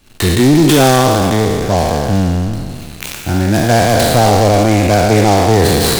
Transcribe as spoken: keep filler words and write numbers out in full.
Dia, oh, I mean that that's how what I mean by being all here.